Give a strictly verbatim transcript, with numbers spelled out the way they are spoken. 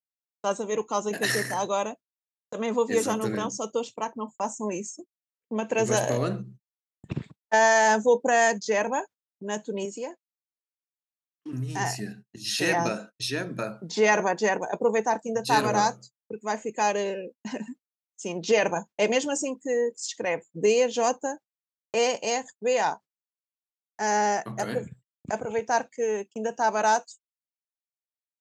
Estás a ver o caos em que a gente está agora? Também vou viajar no verão, Exatamente. só estou a esperar que não façam isso. Me Vais para atrasa... onde? Ah, vou para Djerba, na Tunísia. Ah, Tunísia. yeah. Jeba. Jeba. Djerba, Djerba. Aproveitar que ainda está Djerba. barato, porque vai ficar. eh, Sim, Djerba. É mesmo assim que, que se escreve. D J E R B A. Ah, Ok. apro- aproveitar que, que ainda está barato